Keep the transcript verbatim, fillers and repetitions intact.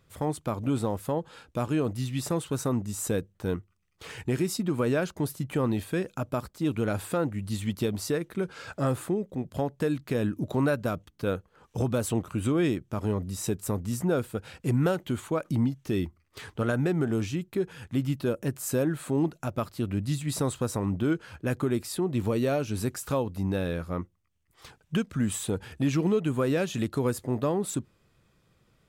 France par deux enfants, paru en dix-huit cent soixante-dix-sept. Les récits de voyage constituent en effet, à partir de la fin du dix-huitième siècle, un fonds qu'on prend tel quel ou qu'on adapte. Robinson Crusoé, paru en dix-sept cent dix-neuf, est maintes fois imité. Dans la même logique, l'éditeur Hetzel fonde, à partir de dix-huit cent soixante-deux, la collection des voyages extraordinaires. De plus, les journaux de voyage et les correspondances